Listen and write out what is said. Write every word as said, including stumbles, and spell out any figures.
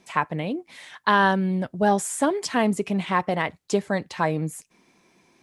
happening? Um, well, sometimes it can happen at different times